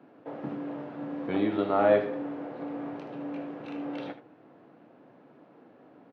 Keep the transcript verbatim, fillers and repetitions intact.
I'm going to use a knife.